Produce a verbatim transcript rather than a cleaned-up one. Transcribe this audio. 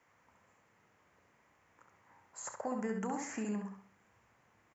скуби ду фильм